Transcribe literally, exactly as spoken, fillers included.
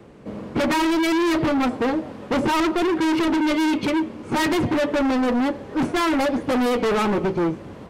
Tedavilerinin yapılması ve sağlıkların kavuşabilmeleri için serbest bırakılmalarını ısrarla istemeye devam edeceğiz.